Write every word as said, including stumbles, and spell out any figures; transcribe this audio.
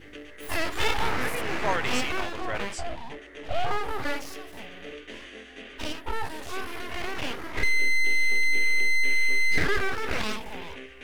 I've already seen all the credits.